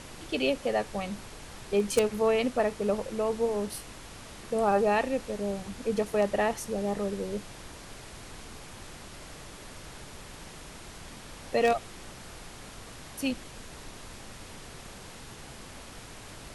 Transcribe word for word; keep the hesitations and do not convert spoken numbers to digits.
¿Qué quería que da cuenta? Él llevó él para que los lobos los agarre, pero ella fue atrás y agarró el bebé. Pero sí,